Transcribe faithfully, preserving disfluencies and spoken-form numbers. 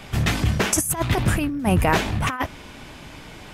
To set the cream makeup, pat